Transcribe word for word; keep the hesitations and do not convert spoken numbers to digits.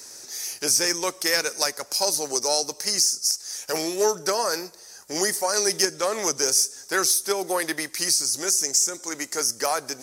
is they look at it like a puzzle with all the pieces. And when we're done, when we finally get done with this, there's still going to be pieces missing simply because God did